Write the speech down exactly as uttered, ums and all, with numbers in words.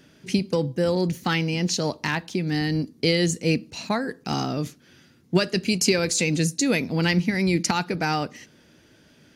people build financial acumen is a part of what the P T O exchange is doing. When I'm hearing you talk about